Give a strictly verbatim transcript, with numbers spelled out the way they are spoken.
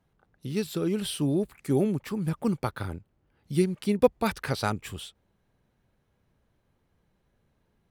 یہ زٲویُل سوپ کیوٚم چھ مےٚ کُن پکان ییٚمہ کنۍ بہٕ پتھ كھسان چھُس۔